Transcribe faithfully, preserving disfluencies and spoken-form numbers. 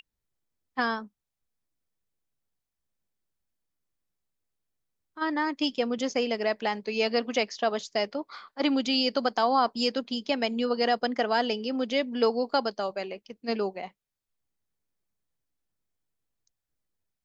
हाँ हाँ ना, ठीक है, मुझे सही लग रहा है प्लान तो ये, अगर कुछ एक्स्ट्रा बचता है तो। अरे मुझे ये तो बताओ आप, ये तो ठीक है मेन्यू वगैरह अपन करवा लेंगे, मुझे लोगों का बताओ पहले, कितने लोग हैं।